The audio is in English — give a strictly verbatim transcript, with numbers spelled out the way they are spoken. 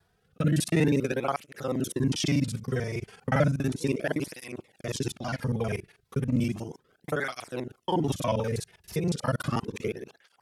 understanding that it often comes in shades of gray, rather than seeing everything as just black or white, good and evil. Very often, almost always, things are complicated.